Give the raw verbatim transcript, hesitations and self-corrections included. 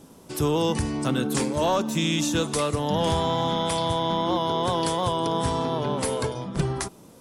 تو تن تو آتیش برام